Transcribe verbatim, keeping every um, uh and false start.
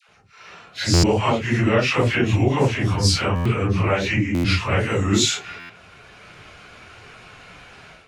Diese Woche hat die Gewerkschaft den Druck auf den Konzern mit einem dreitägigen Streik erhöht.